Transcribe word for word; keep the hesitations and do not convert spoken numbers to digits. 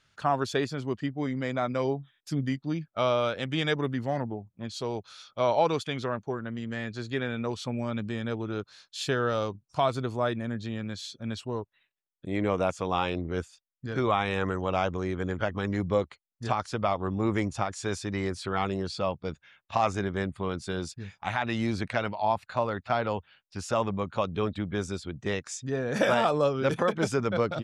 conversations with people you may not know too deeply, uh, and being able to be vulnerable. And so uh, all those things are important to me, man. Just getting to know someone and being able to share a positive light and energy in this in this world. You know, that's aligned with yeah. who I am and what I believe. And in fact, my new book yeah. talks about removing toxicity and surrounding yourself with positive influences. Yeah. I had to use a kind of off-color title to sell the book called Don't Do Business with Dicks. Yeah, I love it. The purpose of the book,